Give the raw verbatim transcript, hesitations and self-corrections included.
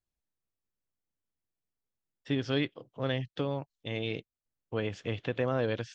Si soy honesto, eh, pues este tema de ver